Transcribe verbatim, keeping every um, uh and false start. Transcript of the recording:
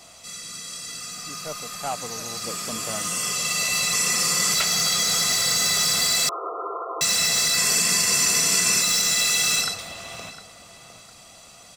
You just have to tap it a little bit sometimes.